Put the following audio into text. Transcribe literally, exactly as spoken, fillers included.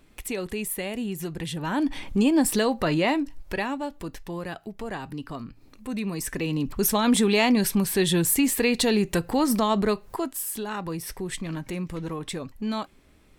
Lekcija v tej seriji izobraževanj, njen naslov pa je Prava podpora uporabnikom. Bodimo iskreni, v svojem življenju smo se že vsi srečali tako z dobro kot slabo izkušnjo na tem področju. No,